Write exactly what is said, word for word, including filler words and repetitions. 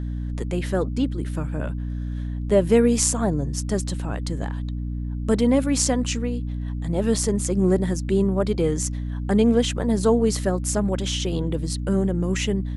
that they felt deeply for her. Their very silence testified to that. But in every century, and ever since England has been what it is, an Englishman has always felt somewhat ashamed of his own emotion